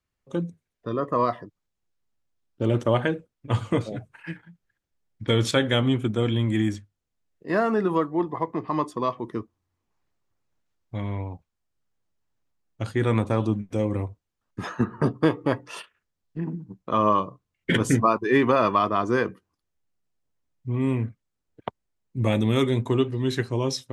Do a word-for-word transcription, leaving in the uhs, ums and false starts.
أعتقد. ثلاثة واحد. ثلاثة واحد. اه. أنت بتشجع مين في الدوري الإنجليزي؟ يعني ليفربول بحكم محمد صلاح وكده. آه. أخيرا هتاخدوا الدوري أهو. اه. بس بعد ايه بقى؟ بعد عذاب. مم. بعد ما يورجن كلوب مشي خلاص.